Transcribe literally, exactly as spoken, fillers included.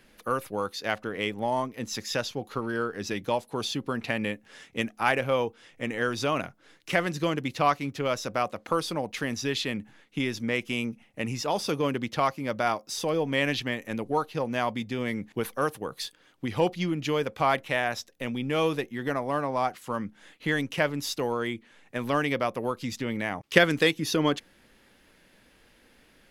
Earthworks after a long and successful career as a golf course superintendent in Idaho and Arizona. Kevin's going to be talking to us about the personal transition he is making, and he's also going to be talking about soil management and the work he'll now be doing with Earthworks. We hope you enjoy the podcast, and we know that you're going to learn a lot from hearing Kevin's story and learning about the work he's doing now. Kevin, thank you so much.